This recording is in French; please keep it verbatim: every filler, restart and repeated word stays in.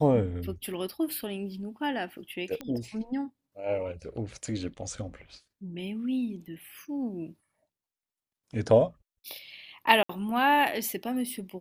Ouais, Faut que tu le retrouves sur LinkedIn ou quoi là, faut que tu de l'écris, trop ouf. mignon. Ouais, ouais, de ouf. Tu sais que j'ai pensé en plus. Mais oui, de fou. Et toi? Alors moi, c'est pas Monsieur Bourgoin.